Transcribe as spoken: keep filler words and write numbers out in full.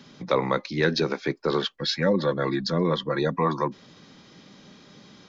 Del maquillatge d'efectes especials analitzant les variables del